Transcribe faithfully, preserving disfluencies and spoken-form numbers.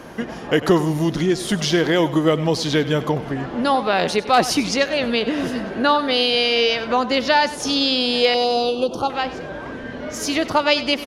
Et que vous voudriez suggérer au gouvernement, si j'ai bien compris. Non, bah, j'ai pas suggéré, mais... Non, mais... Bon, déjà, si euh, le travail... Si le travail des